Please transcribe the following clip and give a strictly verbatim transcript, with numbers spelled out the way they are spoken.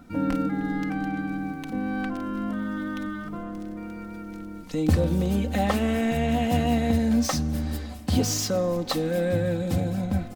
Think of me as your soldier,